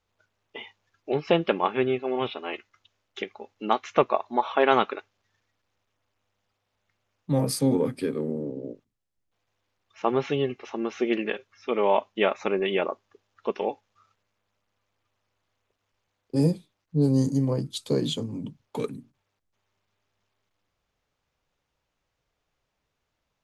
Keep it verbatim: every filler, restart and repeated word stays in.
温泉って真冬に行くものじゃないの？結構、夏とか、あんま入らなくない？まあそうだけど、寒すぎると寒すぎるで、それは、いや、それで嫌だってこと？え何今行きたいじゃん、どっかに。